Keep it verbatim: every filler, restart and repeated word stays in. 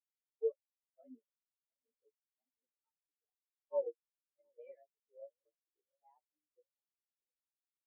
Oh, and there,